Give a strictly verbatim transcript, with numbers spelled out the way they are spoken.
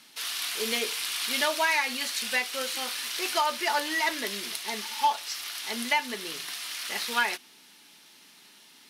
in it. You know why I use tobacco sauce? They got a bit of lemon and hot and lemony. That's why.